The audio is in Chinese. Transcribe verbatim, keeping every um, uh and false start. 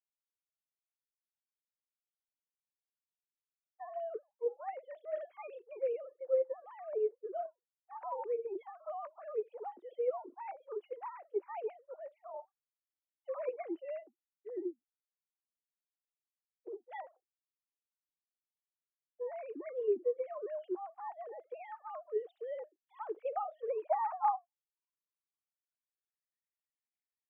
我也是说的太理解的游戏规则蛮有意思的，然后我会经常和朋友一起玩，就是用白球去打其他颜色的球，就会感觉嗯不是。对，那你最近有没有什么发展的新爱好，或者是长期保持的一些爱好？